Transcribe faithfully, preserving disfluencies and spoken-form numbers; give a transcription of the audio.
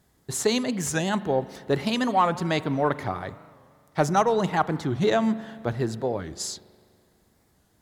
The same example that Haman wanted to make of Mordecai has not only happened to him, but his boys.